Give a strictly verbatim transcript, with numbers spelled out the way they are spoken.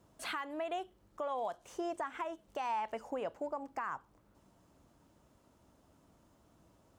ฉันไม่ได้โกรธที่จะให้แกไปคุยกับผู้กำกับ